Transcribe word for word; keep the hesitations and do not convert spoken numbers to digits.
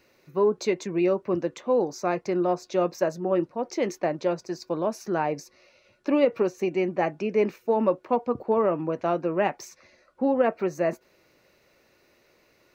voted to reopen the toll, citing lost jobs as more important than justice for lost lives, through a proceeding that didn't form a proper quorum without the reps, who represent